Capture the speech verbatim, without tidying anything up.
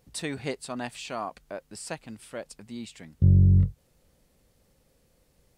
two hits on F sharp at the second fret of the E string.